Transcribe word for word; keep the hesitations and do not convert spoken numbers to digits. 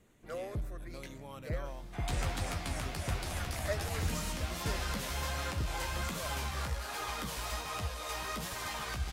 known yeah, for being I know you want it all. And